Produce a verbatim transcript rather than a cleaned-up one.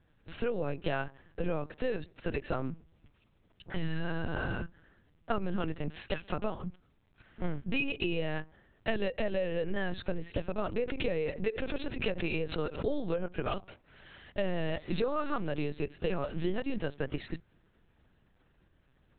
fråga rakt ut så liksom eh, ja men har ni tänkt skaffa barn? Mm. Det är eller, eller när ska ni skaffa barn? Det tycker jag är, det, för det första tycker jag att det är så oerhört privat. Eh, jag hamnade ju i en sits där jag, vi hade ju inte ens börjat diskutera